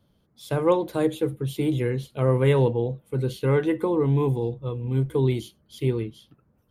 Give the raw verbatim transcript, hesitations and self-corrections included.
Several types of procedures are available for the surgical removal of mucoceles.